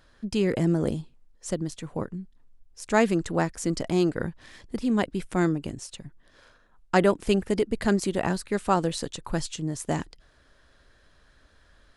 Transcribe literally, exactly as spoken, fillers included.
"Dear Emily," said Mister Wharton, striving to wax into anger, that he might be firm against her, "I don't think that it becomes you to ask your father such a question as that."